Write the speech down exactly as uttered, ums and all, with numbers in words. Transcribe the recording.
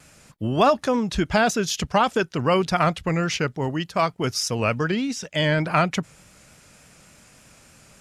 Welcome to Passage to Profit, the road to entrepreneurship, where we talk with celebrities and entrepreneurs